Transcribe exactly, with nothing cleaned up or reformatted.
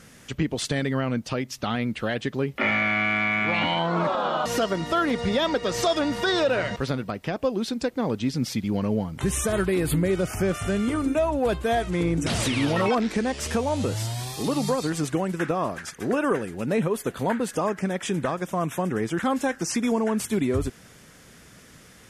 of people standing around in tights dying tragically. Wrong. seven thirty p.m. at the Southern Theater. Presented by Kappa, Lucent Technologies, and C D one oh one. This Saturday is May the fifth, and you know what that means. C D one oh one connects Columbus. Little Brothers is going to the dogs. Literally, when they host the Columbus Dog Connection Dogathon fundraiser, contact the C D one oh one studios